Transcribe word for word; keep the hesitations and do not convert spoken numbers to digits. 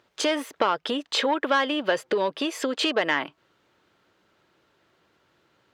चिज़्ज़पा की छूट वाली वस्तुओं की सूची बनाएं।